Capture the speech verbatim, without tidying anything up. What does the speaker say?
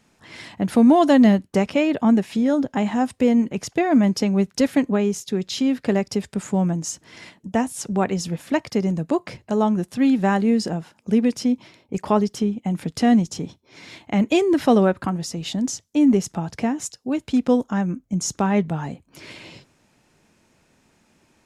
And for more than a decade on the field, I have been experimenting with different ways to achieve collective performance. That's what is reflected in the book along the three values of liberty, equality, and fraternity. And in the follow-up conversations in this podcast with people I'm inspired by.